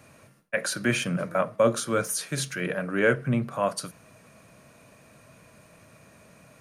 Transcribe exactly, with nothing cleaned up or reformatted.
exhibition about Bugsworth's history and reopening part of